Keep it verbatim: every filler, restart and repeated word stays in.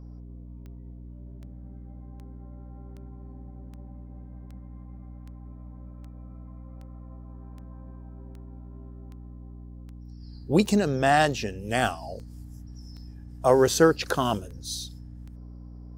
We can imagine now a research commons